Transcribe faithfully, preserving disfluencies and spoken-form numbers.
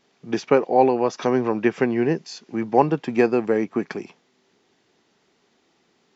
Despite all of us coming from different units, we bonded together very quickly.